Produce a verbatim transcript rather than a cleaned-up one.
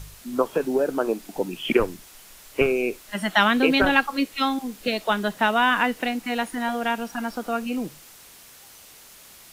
no se duerman en tu comisión. Eh, ¿Se estaban durmiendo esa, en la comisión que cuando estaba al frente de la senadora Rosana Soto Aguilú?